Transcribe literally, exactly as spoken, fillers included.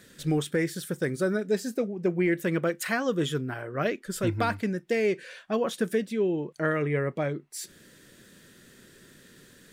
There's more spaces for things. And this is the the weird thing about television now, right? Because like mm-hmm. back in the day, I watched a video earlier about